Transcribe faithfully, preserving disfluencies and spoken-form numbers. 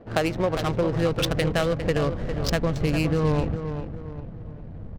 yihadismo, pues han producido otros atentados, pero se ha conseguido